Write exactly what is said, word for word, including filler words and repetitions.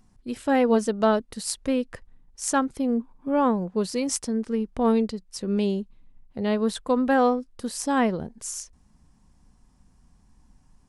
If I was about to speak, something wrong was instantly pointed to me, and I was compelled to silence.